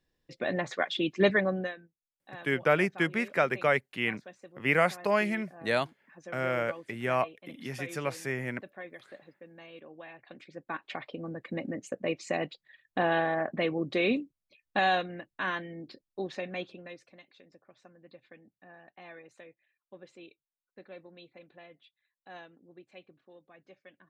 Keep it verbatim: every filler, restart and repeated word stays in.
but unless we're actually delivering on them. Tämä liittyy pitkälti kaikkiin virastoihin yeah. öö, ja, ja sitten sellaisiin the progress that has been made or where countries are backtracking on the commitments that they've said uh, they will do. Um, and also making those connections across some of the different uh, areas. So obviously the Global Methane Pledge um, will be taken forward by different